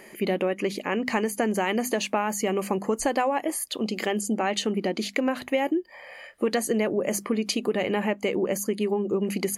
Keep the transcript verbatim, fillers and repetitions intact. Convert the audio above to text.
wieder deutlich an. Kann es dann sein, dass der Spaß ja nur von kurzer Dauer ist und die Grenzen bald schon wieder dicht gemacht werden? Wird das in der U S-Politik oder innerhalb der U S-Regierung irgendwie diskutiert?